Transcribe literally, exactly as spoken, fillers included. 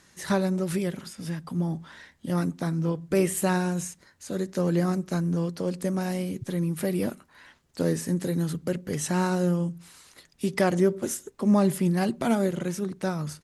jalando fierros, o sea, como levantando pesas, sobre todo levantando todo el tema de tren inferior. Entonces, entreno súper pesado y cardio, pues como al final para ver resultados.